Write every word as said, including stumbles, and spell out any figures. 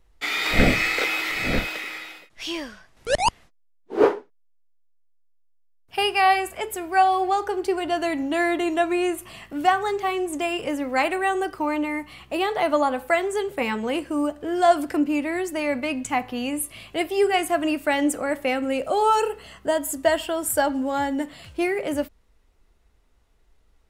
Phew. Hey guys, it's Ro. Welcome to another Nerdy Nummies. Valentine's Day is right around the corner, and I have a lot of friends and family who love computers. They are big techies. And if you guys have any friends or family or that special someone, here is a